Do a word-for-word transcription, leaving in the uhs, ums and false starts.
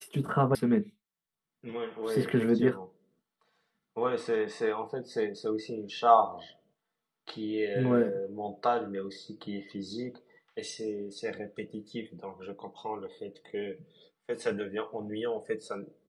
si tu travailles semaine. Ouais, Tu sais ce ouais, que je veux dire? effectivement. Ouais, c'est, c'est, en fait, c'est, c'est aussi une charge qui est Ouais, euh, mentale, mais aussi qui est physique, et c'est, c'est répétitif. Donc, je comprends le fait que, en fait, ça devient ennuyant. En fait, ça,